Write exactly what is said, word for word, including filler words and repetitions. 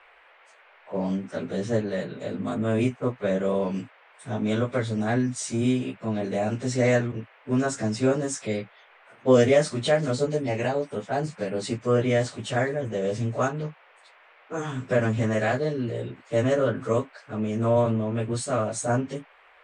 con tal vez el, el, el más nuevito, pero a mí en lo personal sí, con el de antes sí hay algunas canciones que podría escuchar, no son de mi agrado total, pero sí podría escucharlas de vez en cuando. Ah, pero en general el, el género del rock a mí no, no me gusta bastante.